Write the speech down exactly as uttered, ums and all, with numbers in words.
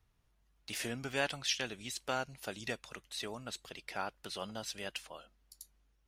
Die Filmbewertungsstelle Wiesbaden verlieh der Produktion das Prädikat „besonders wertvoll“.